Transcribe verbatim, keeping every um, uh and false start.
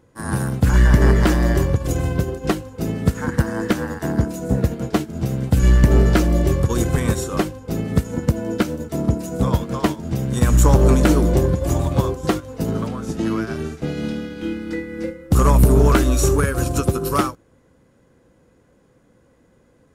Pull your pants up. No, no. Yeah, I'm talking to you. Pull them up, son. I don't want to see your ass. Cut off your order and you swear it's just a drought.